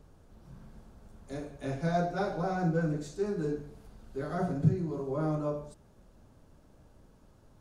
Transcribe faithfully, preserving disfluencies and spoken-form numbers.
And, and had that line been extended, the R and P would have wound up